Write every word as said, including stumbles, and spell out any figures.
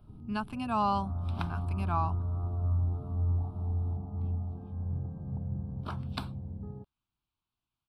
Nothing at all. Nothing at all.